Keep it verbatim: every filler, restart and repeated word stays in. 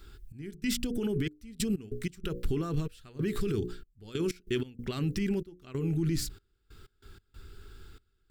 নির্দিষ্ট কোনো ব্যক্তির জন্য কিছুটা ফোলাভাব স্বাভাবিক হলেও বয়স এবং ক্লান্তির মতো কারণগুলি